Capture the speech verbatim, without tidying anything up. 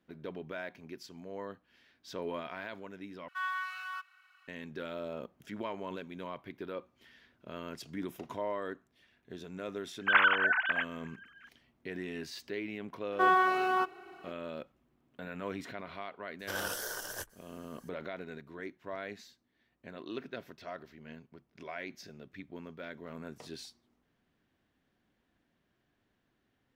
to double back and get some more. So uh, I have one of these already. And uh, if you want one, let me know. I picked it up. Uh, it's a beautiful card. There's another Sonoro. Um, it is Stadium Club. Uh, and I know he's kind of hot right now. Uh, but I got it at a great price. And uh, look at that photography, man. With lights and the people in the background. That's just...